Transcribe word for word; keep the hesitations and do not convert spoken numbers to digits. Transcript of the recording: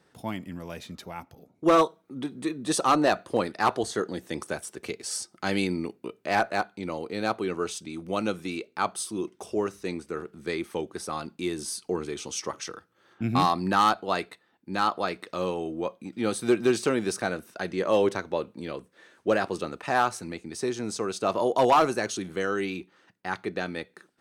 point in relation to Apple. Well, d- d- just on that point, Apple certainly thinks that's the case. I mean, at, at you know, in Apple University, one of the absolute core things they focus on is organizational structure. Mm-hmm. Um, not like not like oh, what, you know. So there, there's certainly this kind of idea. Oh, we talk about you know what Apple's done in the past and making decisions, sort of stuff. A, a lot of it's actually very academic,